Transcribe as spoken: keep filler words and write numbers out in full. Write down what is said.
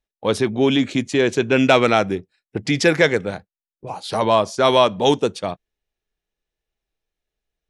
और ऐसे गोली खींचे, ऐसे डंडा बना दे, तो टीचर क्या कहता है? वाह, शाबाश शाबाश, बहुत अच्छा।